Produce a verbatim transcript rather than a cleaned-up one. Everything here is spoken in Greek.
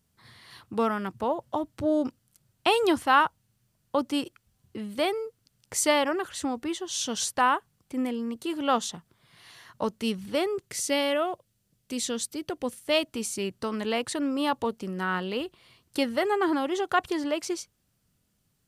μπορώ να πω, όπου ένιωθα ότι δεν ξέρω να χρησιμοποιήσω σωστά την ελληνική γλώσσα. Ότι δεν ξέρω τη σωστή τοποθέτηση των λέξεων μία από την άλλη και δεν αναγνωρίζω κάποιες λέξεις